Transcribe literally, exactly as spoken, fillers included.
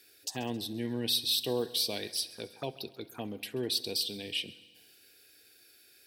The town's numerous historic sites have helped it become a tourist destination.